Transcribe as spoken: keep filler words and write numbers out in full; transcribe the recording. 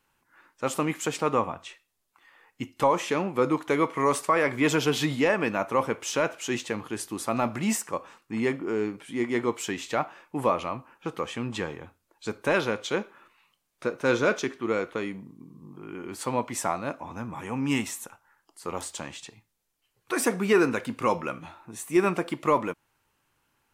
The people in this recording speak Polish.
Zaczną ich prześladować. I to się według tego proroctwa, jak wierzę, że żyjemy na trochę przed przyjściem Chrystusa, na blisko Jego, Jego przyjścia, uważam, że to się dzieje. Że te rzeczy, te, te rzeczy, które tutaj są opisane, one mają miejsce coraz częściej. To jest jakby jeden taki problem. Jest jeden taki problem.